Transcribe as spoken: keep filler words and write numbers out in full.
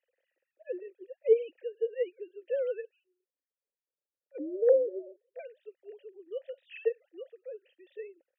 Ey kızım, ey kızım, there it is. Amazing, and the water will not as ship, not about to be seen.